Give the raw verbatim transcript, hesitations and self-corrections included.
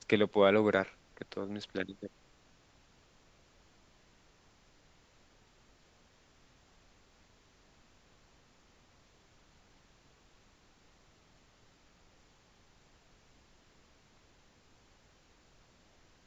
que lo pueda lograr, que todos mis planes.